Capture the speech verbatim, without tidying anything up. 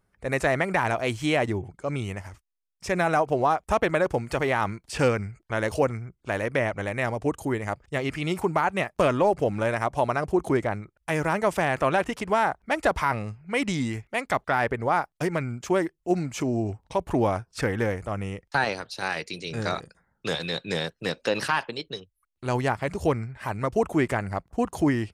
แต่ในใจแม่งด่าเราไอ้เหี้ยอยู่ก็มีนะครับฉะนั้นแล้วผมว่าถ้าเป็นไปได้ผมจะพยายามเชิญหลายๆคนหลายๆแบบหลายๆแนวมาพูดคุยนะครับอย่าง อี พี นี้คุณบาสเนี่ยเปิดโลกผมเลยนะครับพอมานั่งพูดคุยกันไอ้ร้านกาแฟตอนแรกที่คิดว่าแม่งจะพังไม่ดีแม่งกลับกลายเป็นว่าเฮ้ยมันช่วยอุ้มชูครอบครัวเฉยเลยตอนนี้ใช่ครับใช่จริงๆก็เหนือเหนือเหนือเหนือเกินคาดไปนิดนึงเราอยากให้ทุกคนหันมาพูดคุยกันครับพูดคุย